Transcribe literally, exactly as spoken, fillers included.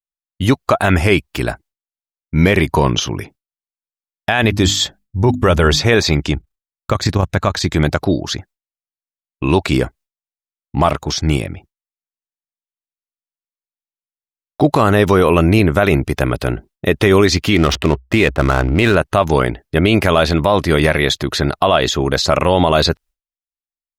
Jukka M. Heikkilä. Merikonsuli. Äänitys Book Brothers Helsinki kaksituhattakaksikymmentäkuusi. Lukija Markus Niemi. Kukaan ei voi olla niin välinpitämätön, ettei olisi kiinnostunut tietämään, millä tavoin ja minkälaisen valtiojärjestyksen alaisuudessa roomalaiset